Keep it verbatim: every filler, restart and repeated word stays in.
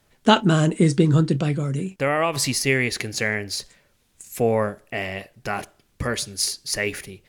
that man is being hunted by Gardaí. There are obviously serious concerns for uh, that person's safety.